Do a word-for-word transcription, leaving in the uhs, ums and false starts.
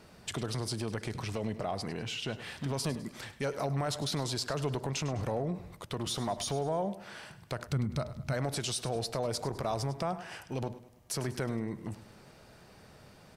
tak som sa cítil taký akože veľmi prázdny, vieš. Že vlastne, ja, alebo moja skúsenosť je s každou dokončenou hrou, ktorú som absolvoval, tak ten, tá, tá emócia, čo z toho ostala, je skôr prázdnota, lebo celý ten